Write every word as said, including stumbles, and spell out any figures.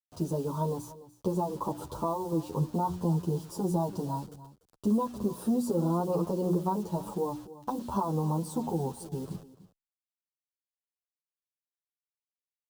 dieser Johannes, der seinen Kopf traurig und nachdenklich zur Seite neigt. Die nackten Füße ragen unter dem Gewand hervor, ein paar Nummern zu groß eben.